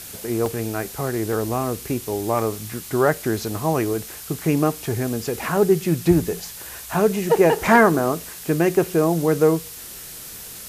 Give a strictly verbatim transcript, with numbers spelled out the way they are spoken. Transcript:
The opening night party, there are a lot of people, a lot of d- directors in Hollywood who came up to him and said, how did you do this? How did you get Paramount to make a film where the